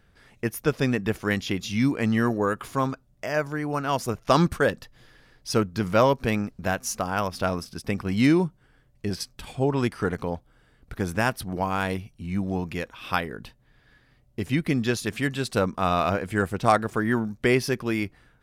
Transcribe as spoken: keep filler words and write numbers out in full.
It's the thing that differentiates you and your work from everyone else, a thumbprint. So developing that style, a style that's distinctly you, is totally critical, because that's why you will get hired. If you can just, if you're just a, uh, if you're a photographer, you're basically